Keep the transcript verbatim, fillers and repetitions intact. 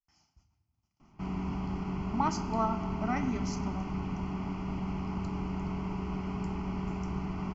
Москва, Раевского.